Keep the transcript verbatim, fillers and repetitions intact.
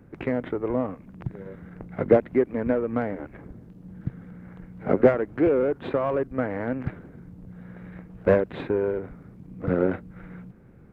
cancer of the lung. Yeah. I've got to get me another man. I've got a good, solid man that's uh, uh,